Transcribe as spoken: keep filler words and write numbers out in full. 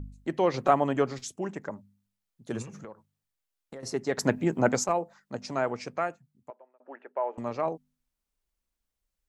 И тоже там он идет же с пультиком, телесуфлер. Mm-hmm. Я себе текст напи- написал, начинаю его читать, потом на пульте паузу нажал.